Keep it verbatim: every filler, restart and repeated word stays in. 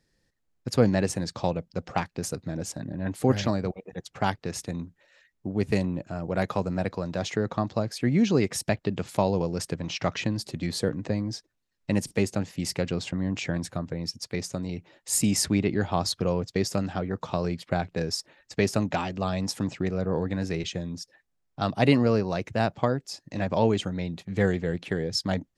That's why medicine is called a, the practice of medicine. And unfortunately, right. the way that it's practiced in within uh, what I call the medical industrial complex, you're usually expected to follow a list of instructions to do certain things. And it's based on fee schedules from your insurance companies. It's based on the C-suite at your hospital. It's based on how your colleagues practice. It's based on guidelines from three-letter organizations. Um, I didn't really like that part, and I've always remained very, very curious. My